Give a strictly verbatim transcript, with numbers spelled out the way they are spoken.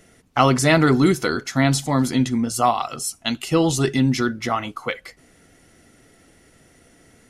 Alexander Luthor transforms into Mazaz and kills the injured Johnny Quick.